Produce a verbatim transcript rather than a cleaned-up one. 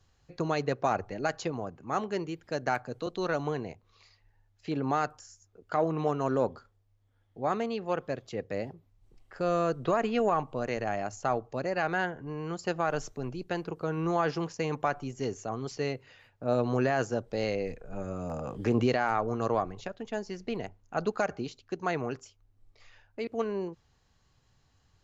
mai departe. La ce mod? M-am gândit că dacă totul rămâne filmat ca un monolog, oamenii vor percepe că doar eu am părerea aia sau părerea mea nu se va răspândi pentru că nu ajung să empatizez sau nu se uh, mulează pe uh, gândirea unor oameni. Și atunci am zis, bine, aduc artiști, cât mai mulți, îi pun